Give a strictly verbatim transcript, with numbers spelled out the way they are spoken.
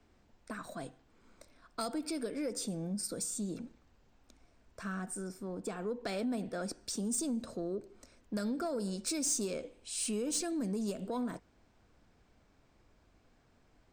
大会，而被这个热情所吸引。他自负，假如北美的平信徒能够以这些学生们的眼光来